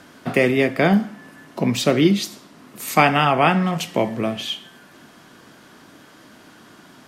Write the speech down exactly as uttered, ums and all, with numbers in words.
Matèria que, com s'ha vist, fa anar avant els pobles.